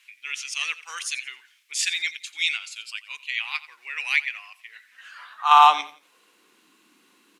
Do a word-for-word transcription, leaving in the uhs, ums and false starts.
There was this other person who was sitting in between us. It was like, okay, awkward. Where do I get off here? Um,